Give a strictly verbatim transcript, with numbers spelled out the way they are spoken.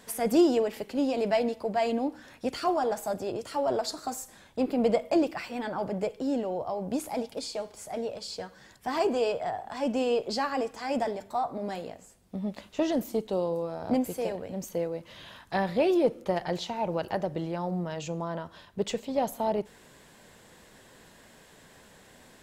السديه والفكريه اللي بينك وبينه يتحول لصديق، يتحول لشخص يمكن بدقلك احيانا او بتدقيله او بيسالك اشياء وبتساليه اشياء. فهيدي هيدي جعلت هيدا اللقاء مميز. شو جنسيته؟ نمساوي. نمساوي. غايه الشعر والادب اليوم جمانة بتشوفيها صارت